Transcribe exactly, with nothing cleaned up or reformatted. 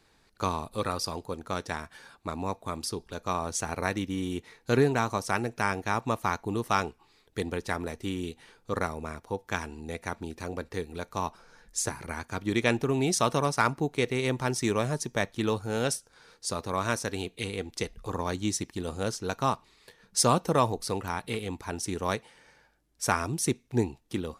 ก็เราสองคนก็จะมามอบความสุขแล้วก็สาระดีๆเรื่องราวข่าวสารต่างๆครับมาฝากคุณผู้ฟังเป็นประจำแหละที่เรามาพบกันนะครับมีทั้งบันเทิงแล้วก็สาระครับอยู่ด้วยกันตรงนี้สทรสามภูเก็ต เอ เอ็ม หนึ่งพันสี่ร้อยห้าสิบแปด กิโลเฮิรตซ์สทรห้าสัตหีบ เอ เอ็ม เจ็ดร้อยยี่สิบ กิโลเฮิรตซ์แล้วก็สทรหกสงขลา เอ เอ็ม หนึ่งพันสี่ร้อยสามสิบเอ็ด กิโล